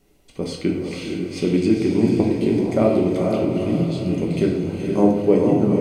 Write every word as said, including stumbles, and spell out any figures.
Parce que ça veut dire que n'importe quel cadre d'entreprise, n'importe quel employé